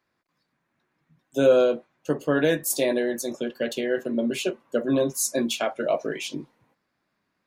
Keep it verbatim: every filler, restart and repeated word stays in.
The purported standards include criteria for membership, governance, and chapter operation.